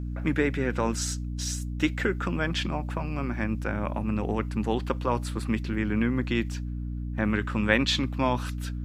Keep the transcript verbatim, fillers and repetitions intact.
My Baby hat als Sticker-Convention angefangen. Wir haben äh, an einem Ort am Voltaplatz, was es mittlerweile nicht mehr gibt, haben wir eine Convention gemacht.